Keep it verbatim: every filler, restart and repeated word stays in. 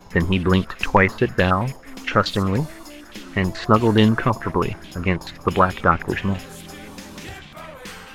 Then he blinked twice at Val, trustingly, and snuggled in comfortably against the Black Doctor's neck.